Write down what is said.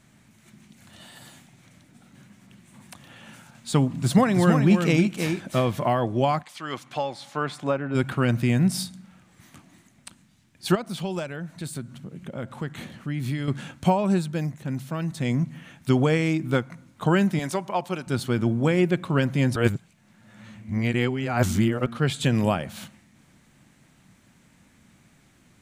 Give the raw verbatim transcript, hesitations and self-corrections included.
So this morning this we're morning in week, we're eight, week eight of our walkthrough of Paul's first letter to the Corinthians. Throughout this whole letter, just a, a quick review, Paul has been confronting the way the Corinthians, I'll, I'll put it this way, the way the Corinthians are a Christian life.